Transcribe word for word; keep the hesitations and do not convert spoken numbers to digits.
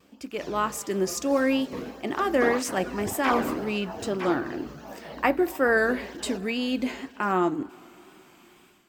to get lost in the story, and others, like myself, read to learn. I prefer to read um,